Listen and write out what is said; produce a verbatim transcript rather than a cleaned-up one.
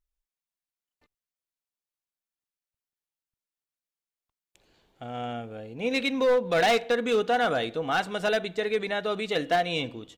हाँ भाई, नहीं लेकिन वो बड़ा एक्टर भी होता ना भाई, तो मास मसाला पिक्चर के बिना तो अभी चलता नहीं है कुछ।